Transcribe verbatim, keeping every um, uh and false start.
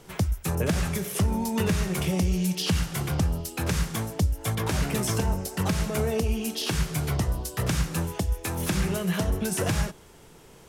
Like a fool in a cage, I can't stop all my rage, feeling helpless at